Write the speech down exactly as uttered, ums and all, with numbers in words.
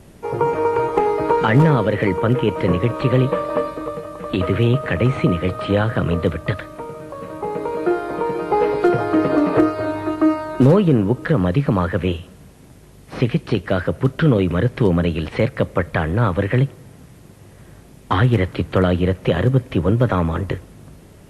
அண்ணா அவர்கள் பங்கேற்ற நிகழ்ச்சிகளில் இதுவே கடைசி நிகழ்ச்சியாக அமைந்துவிட்டது. நோயின் உக்கிரம் அதிகமாகவே சிகிச்சைக்காக புற்றுநோய் மருத்துவமனையில் சேர்க்கப்பட்ட அண்ணா அவர்களை ஆயிரத்தி தொள்ளாயிரத்தி அறுபத்தி ஒன்பதாம் ஆண்டு